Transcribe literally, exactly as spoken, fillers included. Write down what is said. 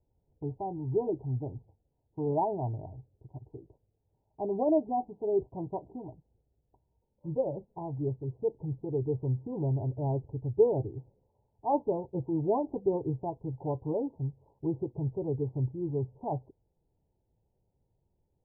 They find me really convinced for relying on A I to complete. And when is necessary to consult human? This obviously should consider different human and A I's capabilities. Also, if we want to build effective cooperation, we should consider different users' trust